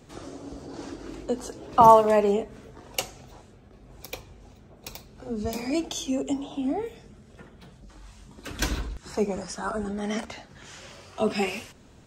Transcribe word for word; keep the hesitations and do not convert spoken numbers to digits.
It's already very cute in here. Figure this out in a minute. Okay,